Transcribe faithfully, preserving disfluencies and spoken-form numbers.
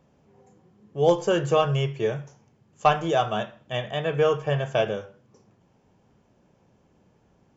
Walter John Napier Fandi Ahmad and Annabel Pennefather